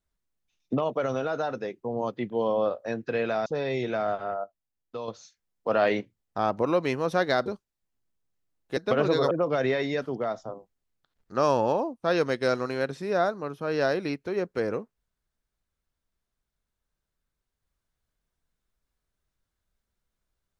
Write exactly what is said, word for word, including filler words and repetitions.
No, pero no en la tarde, como tipo entre las seis y las dos por ahí. Ah, por lo mismo, o sea, gato. ¿Qué te Por eso, porque pero me tocaría ir a tu casa, ¿no? no, o sea, yo me quedo en la universidad, almuerzo allá y listo y espero.